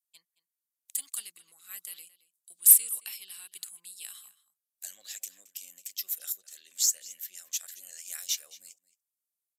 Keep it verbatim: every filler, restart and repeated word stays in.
بتنقلب المعادلة وبصيروا أهلها بدهم إياها. المضحك المبكي إنك تشوفي أخوتها اللي مش سائلين فيها ومش عارفين إذا هي عايشة أو ميت.